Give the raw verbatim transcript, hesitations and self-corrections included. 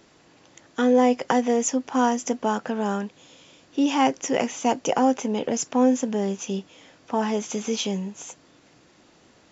Unlike others who passed the buck around, he had to accept the ultimate responsibility for his decisions.